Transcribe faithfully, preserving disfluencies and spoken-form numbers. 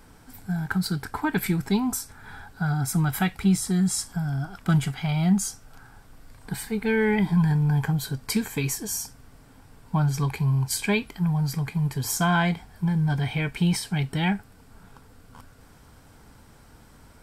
Uh, comes with quite a few things. Uh, some effect pieces, uh, a bunch of hands, the figure, and then it comes with two faces. One's looking straight and one's looking to the side, and then another hair piece right there.